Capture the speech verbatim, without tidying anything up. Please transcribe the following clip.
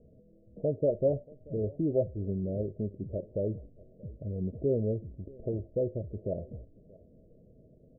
Contact off, there are a few washers in there which need to be kept safe, and then the steering wheel is pulled straight off the shelf.